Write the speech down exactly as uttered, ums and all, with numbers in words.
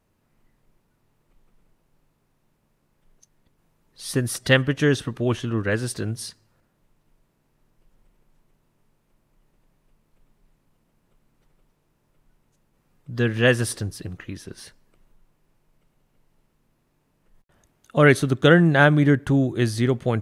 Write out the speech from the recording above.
Since temperature is proportional to resistance, the resistance increases. Alright, so the current in ammeter two is zero point